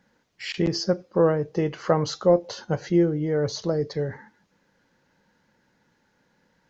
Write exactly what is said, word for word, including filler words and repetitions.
She separated from Scott a few years later.